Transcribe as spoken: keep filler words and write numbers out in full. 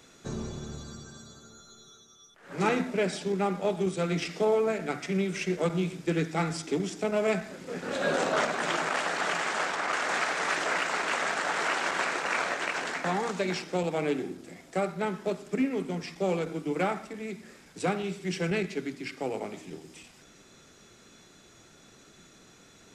Najpre su nam oduzeli škole, načinivši od njih diletantske ustanove. Pa onda i školovane ljude. Kad nam pod prinudom škole budu vratili, za njih više neće biti školovanih ljudi.